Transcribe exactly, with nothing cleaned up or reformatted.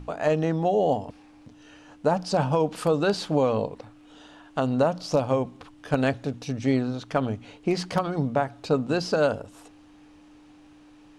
anymore. That's a hope for this world. And that's the hope connected to Jesus coming. He's coming back to this earth.